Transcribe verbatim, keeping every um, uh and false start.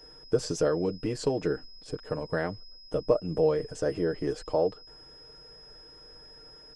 "This is our would-be soldier," said Colonel Graham. "The Button Boy, as I hear he is called."